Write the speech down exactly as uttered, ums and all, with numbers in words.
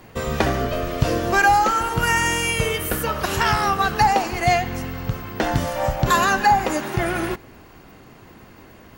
But always somehow I made it. I made it through.